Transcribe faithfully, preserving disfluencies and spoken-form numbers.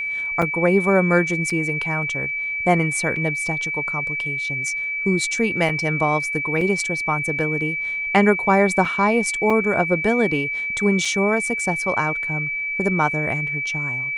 or graver emergency is encountered than in certain obstetrical complications, whose treatment involves the greatest responsibility and requires the highest order of ability to ensure a successful outcome for the mother and her child.